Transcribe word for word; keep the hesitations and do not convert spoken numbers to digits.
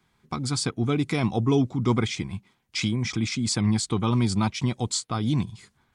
Pak zase u velikém oblouku do vršiny, čímž liší se město velmi značně od sta jiných.